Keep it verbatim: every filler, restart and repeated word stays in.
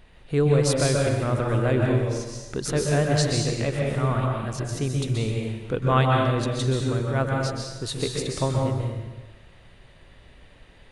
He always spoke in rather a low voice, but so earnestly that every eye, as it seemed to me, but mine and those of two of my brothers, was fixed upon him.